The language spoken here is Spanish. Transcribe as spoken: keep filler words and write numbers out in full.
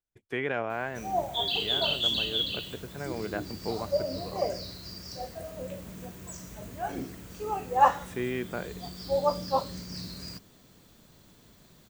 esté grabada en el día, la mayor parte de la escena como que le hace un poco más perturbador. Sí, está bien.